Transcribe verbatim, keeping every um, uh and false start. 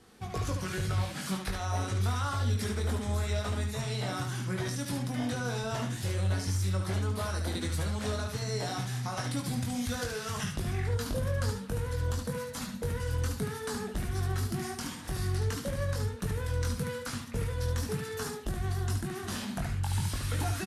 Con calma, io credo come ella non venía. Release pum pum girl. È un assassino che non vale, che deve fare il mondo alla vea. I like your pum pum girl.